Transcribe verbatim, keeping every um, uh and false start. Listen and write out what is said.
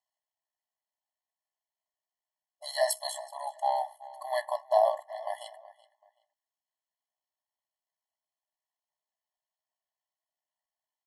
Y ya después un grupo como de contador, me imagino.